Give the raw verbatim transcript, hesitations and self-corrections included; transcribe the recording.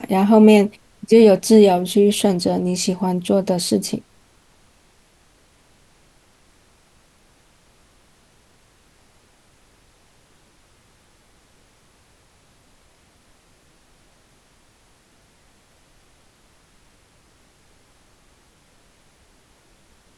然后后面你就有自由去选择你喜欢做的事情。